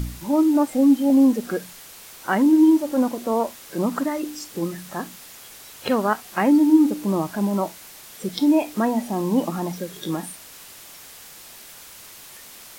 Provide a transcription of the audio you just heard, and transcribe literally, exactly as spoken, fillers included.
日本の先住民族、アイヌ民族のことをどのくらい知っていますか？今日はアイヌ民族の若者、関根摩耶さんにお話を聞きます。